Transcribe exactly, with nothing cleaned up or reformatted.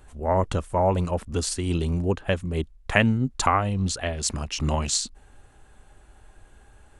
water falling off the ceiling would have made ten times as much noise.